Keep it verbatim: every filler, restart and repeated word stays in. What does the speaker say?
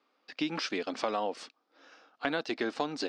gegen schweren Verlauf. Ein Artikel von